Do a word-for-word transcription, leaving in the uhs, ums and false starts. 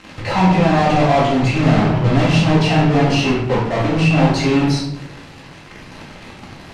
Campeonato Argentino, the national championship for provincial teams,